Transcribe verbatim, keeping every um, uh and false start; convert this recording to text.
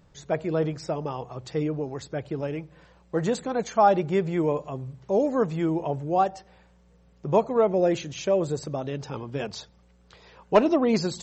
speculating some. I'll, I'll tell you what we're speculating. We're just going to try to give you an overview of what the book of Revelation shows us about end time events. One of the reasons